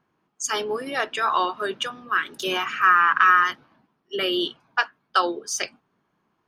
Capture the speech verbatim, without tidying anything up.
細妹約左我去中環嘅夏亞厘畢道食